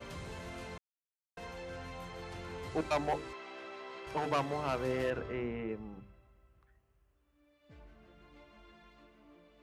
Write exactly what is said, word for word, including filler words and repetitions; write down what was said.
O vamos, o vamos a ver... Eh,